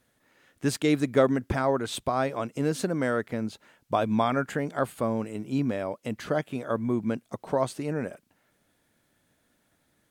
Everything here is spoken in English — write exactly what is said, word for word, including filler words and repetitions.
This gave the government power to spy on innocent Americans by monitoring our phone and email and tracking our movement across the internet.